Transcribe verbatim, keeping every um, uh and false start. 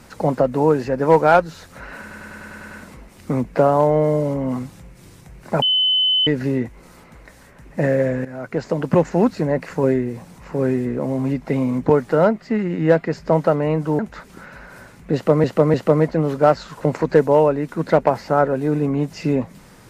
contadores e advogados. Então, a teve é, a questão do Profut, né, que foi, foi um item importante, e a questão também do, principalmente, principalmente nos gastos com futebol ali, que ultrapassaram ali o limite